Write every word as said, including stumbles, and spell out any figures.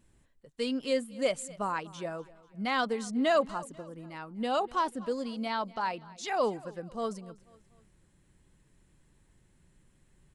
The thing is this, by Jove. Now there's no possibility now, no possibility now, by Jove, of imposing a...